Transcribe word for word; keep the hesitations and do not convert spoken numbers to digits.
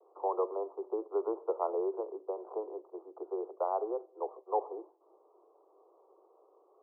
Gewoon dat mensen steeds bewuster gaan leven. Ik ben geen intrinsieke vegetariër, nog, nog niet.